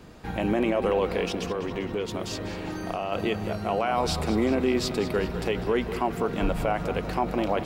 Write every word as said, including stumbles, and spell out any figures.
and many other locations where we do business. Uh, it allows communities to great, take great comfort in the fact that a company like